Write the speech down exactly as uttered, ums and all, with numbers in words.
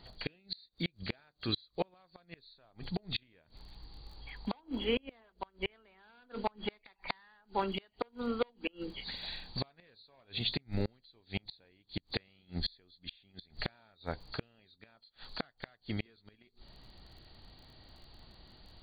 cães e gatos. Olá, Vanessa, muito bom dia. Bom dia, bom dia, Leandro, bom dia, Cacá, bom dia a todos os ouvintes. Vanessa, olha, a gente tem muitos ouvintes aí que têm seus bichinhos em casa, cães, gatos. O Cacá aqui mesmo, ele